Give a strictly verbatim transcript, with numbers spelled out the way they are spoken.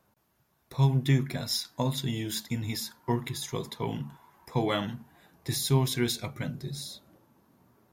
Paul Dukas also used in his orchestral tone poem "The Sorcerer's Apprentice".